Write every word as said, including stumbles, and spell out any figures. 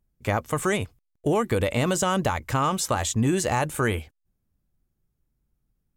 app for free or go to amazon.com slash news ad free.